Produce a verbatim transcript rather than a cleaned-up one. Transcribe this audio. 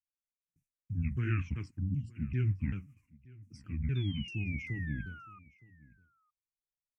Поддержка студентов сканировали слово «свобода».